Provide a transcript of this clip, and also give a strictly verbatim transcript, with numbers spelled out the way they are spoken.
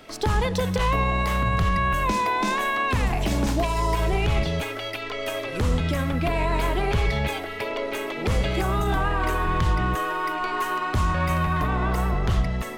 Starting today. If you want it, you can get it with your love.